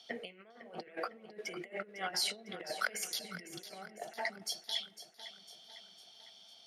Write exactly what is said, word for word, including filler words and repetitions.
est membre de la communauté d'agglomération de la presqu'île de Gironde Atlantique.